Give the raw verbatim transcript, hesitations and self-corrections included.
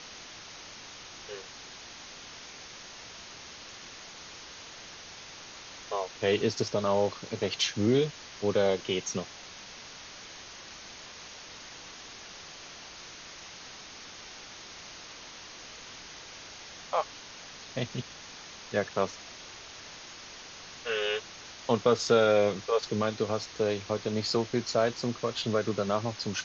Okay, ist es dann auch recht schwül oder geht's noch? Ah, ja, krass. Mhm. Und was, äh, du hast gemeint, du hast äh, heute nicht so viel Zeit zum Quatschen, weil du danach noch zum